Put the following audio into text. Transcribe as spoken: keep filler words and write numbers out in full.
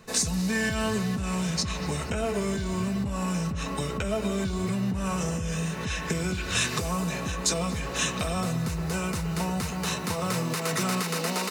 Send me all the nights, wherever you don't mind, wherever you don't mind. Yeah, gone, talking, I'm in every moment. Why do I gotta